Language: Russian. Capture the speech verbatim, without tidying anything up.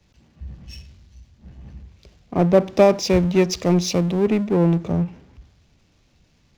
Адаптация в детском саду ребенка.